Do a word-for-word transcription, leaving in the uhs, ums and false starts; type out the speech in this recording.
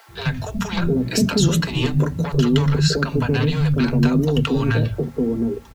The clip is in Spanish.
La cúpula está sostenida por cuatro torres campanario de planta octogonal.